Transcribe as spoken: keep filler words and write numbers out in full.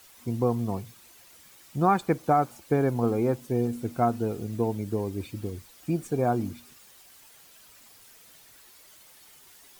schimbăm noi. Nu așteptați pere mălăiețe să cadă în două mii douăzeci și doi. Fiți realiști.